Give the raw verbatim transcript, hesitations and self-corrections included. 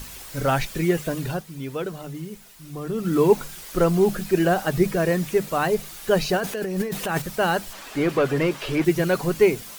राष्ट्रीय संघात निवड व्हावी म्हणून लोक प्रमुख क्रीडा अधिकाऱ्यांचे पाय कशा तऱ्हेने चाटतात ते बघणे खेदजनक होते.